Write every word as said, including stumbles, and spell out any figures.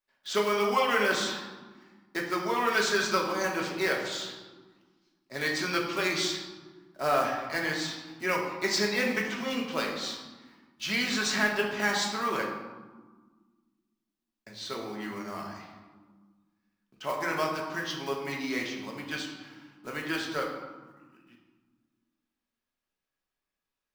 So in the wilderness, if the wilderness is the land of ifs, and it's in the place, uh, and it's, you know, it's an in-between place. Jesus had to pass through it. And so will you and I. I'm talking about the principle of mediation. Let me just, let me just uh,